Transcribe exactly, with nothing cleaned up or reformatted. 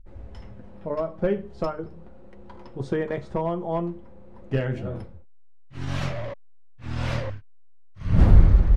All right, Pete, so we'll see you next time on Garage Night.